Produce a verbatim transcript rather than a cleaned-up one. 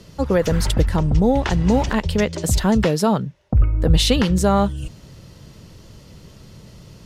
algorithms to become more and more accurate as time goes on. The machines are